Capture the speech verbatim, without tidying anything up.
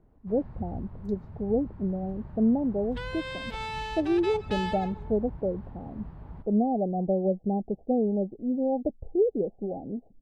This time, to his great annoyance, the number was different, so he reckoned them for the third time. But now the number was not the same as either of the previous ones.